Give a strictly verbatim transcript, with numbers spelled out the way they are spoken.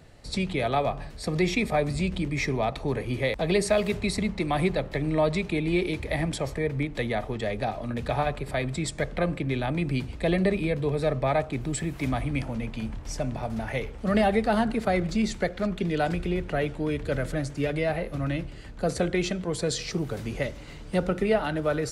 जी के अलावा स्वदेशी फाइव जी की भी शुरुआत हो रही है। अगले साल की तीसरी तिमाही तक टेक्नोलॉजी के लिए एक अहम सॉफ्टवेयर भी तैयार हो जाएगा। उन्होंने कहा कि फाइव जी स्पेक्ट्रम की नीलामी भी कैलेंडर ईयर दो हज़ार बारह की दूसरी तिमाही में होने की संभावना है। उन्होंने आगे कहा कि फाइव जी स्पेक्ट्रम की नीलामी के लिए ट्राई को एक रेफरेंस दिया गया है। उन्होंने कंसल्टेशन प्रोसेस शुरू कर दी है। यह प्रक्रिया आने वाले